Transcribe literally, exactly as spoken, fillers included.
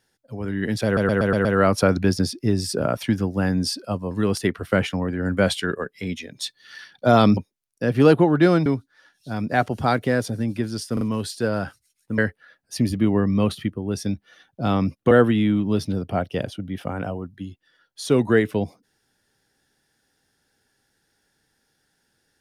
whether you're inside or, or, or outside the business, is uh, through the lens of a real estate professional, whether you're an investor or agent. Um, if you like what we're doing, um, Apple Podcasts, I think, gives us the most, uh, the seems to be where most people listen. Um, wherever you listen to the podcast would be fine. I would be so grateful